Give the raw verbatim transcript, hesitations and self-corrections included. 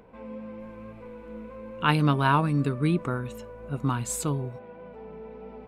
I am allowing the rebirth of my soul.